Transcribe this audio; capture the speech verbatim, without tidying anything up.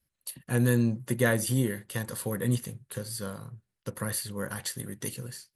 And then the guys here can't afford anything because uh, the prices were actually ridiculous.